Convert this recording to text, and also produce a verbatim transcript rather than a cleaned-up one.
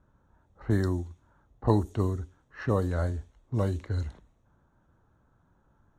rhyw, powdwr, sioeau, Loegr.